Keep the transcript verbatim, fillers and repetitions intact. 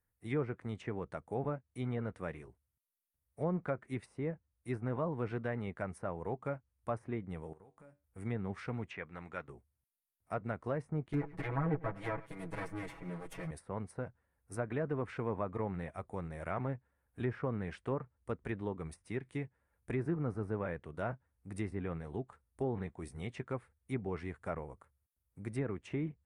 ежик ничего такого и не натворил. Он, как и все, изнывал в ожидании конца урока, последнего урока, в минувшем учебном году. Одноклассники дремали под яркими дразнящими лучами солнца, заглядывавшего в огромные оконные рамы, лишенные штор, под предлогом стирки, призывно зазывая туда, где зеленый луг, полный кузнечиков и божьих коровок, где ручей,